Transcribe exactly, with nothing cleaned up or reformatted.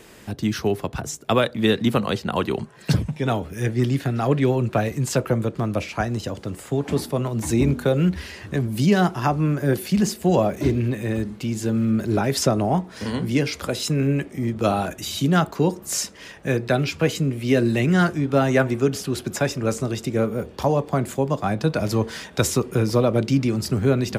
Hat die Show verpasst. Aber wir liefern euch ein Audio. Genau, wir liefern ein Audio und bei Instagram wird man wahrscheinlich auch dann Fotos von uns sehen können. Wir haben vieles vor in diesem Live-Salon. Mhm. Wir sprechen über China kurz, dann sprechen wir länger über, ja, wie würdest du es bezeichnen? Du hast eine richtige PowerPoint vorbereitet, also das soll aber die, die uns nur hören, nicht